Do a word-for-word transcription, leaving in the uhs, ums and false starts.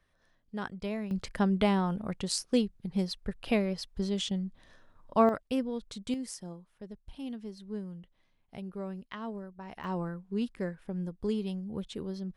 not daring to come down or to sleep in his precarious position, or able to do so for the pain of his wound, and growing hour by hour weaker from the bleeding which it was